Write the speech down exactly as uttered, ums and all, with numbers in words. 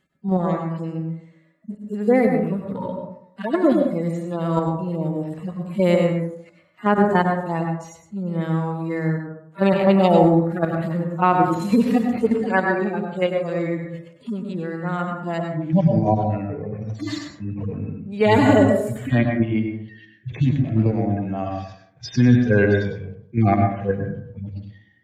more often. It's very uncomfortable. I'm really curious to know, you know, with a couple kids, how does that affect, you know, your, I mean, I know obviously you have kids whenever you have kids, whether you're kinky or not, but. You have a lot of influence. Yes. It can't be, it can't be enough. As soon as there's not a